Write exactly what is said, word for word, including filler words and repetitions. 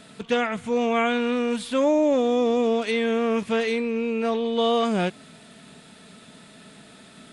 تعفو عن سوء فإن الله